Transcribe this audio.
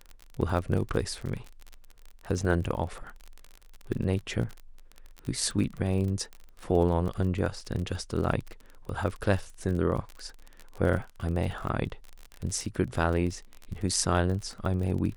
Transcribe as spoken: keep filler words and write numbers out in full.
will have no place for me, has none to offer, but nature, whose sweet rains fall on unjust and just alike, will have clefts in the rocks where I may hide, and secret valleys in whose silence I may weep.